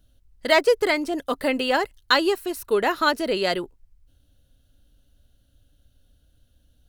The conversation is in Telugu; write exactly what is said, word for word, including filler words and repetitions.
రజిత్ రంజన్ ఒఖండియార్, ఐఎఫ్ఎస్ కూడా హాజరయ్యారు.